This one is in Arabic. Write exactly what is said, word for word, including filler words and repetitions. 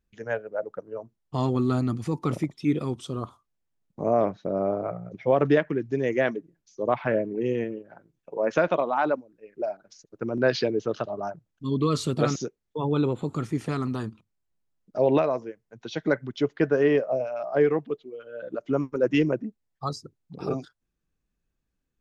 دماغي بقاله كام يوم. اه والله انا بفكر فيه كتير قوي بصراحة. اه فالحوار بياكل الدنيا جامد يعني الصراحه، يعني ايه يعني هو هيسيطر على العالم ولا ايه؟ لا بس ما اتمناش يعني يسيطر على العالم. موضوع السيطرة على بس الموضوع هو اللي بفكر فيه فعلا دايما. آه والله العظيم انت شكلك بتشوف كده ايه، آه اي روبوت والافلام القديمه دي. حصل و- حصل.